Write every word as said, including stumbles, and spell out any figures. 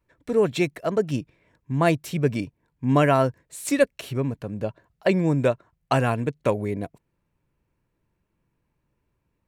project ꯑꯃꯒꯤ ꯃꯥꯏꯊꯤꯕꯒꯤ ꯃꯔꯥꯜ ꯁꯤꯔꯛꯈꯤꯕ ꯃꯇꯝꯗ ꯑꯩꯉꯣꯟꯗ ꯑꯔꯥꯟꯕ ꯇꯧꯋꯦꯅ